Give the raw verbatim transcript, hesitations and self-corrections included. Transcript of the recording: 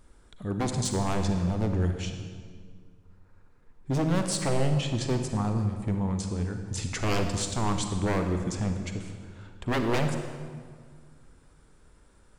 Our business lies in another direction. Isn't that strange? He said, smiling a few moments later, as he tried to staunch the blood with his handkerchief. To what length